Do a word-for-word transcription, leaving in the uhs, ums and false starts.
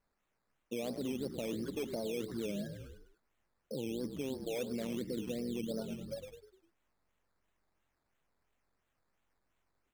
यहाँ पर ये जो फाइबर के टावर्स जो हैं वो तो बहुत महंगे पड़ जाएंगे बनाने में।